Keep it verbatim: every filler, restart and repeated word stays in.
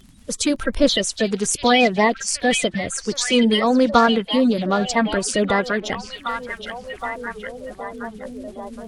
was too propitious for the display of that discursiveness which seemed the only bond of union among tempers so divergent.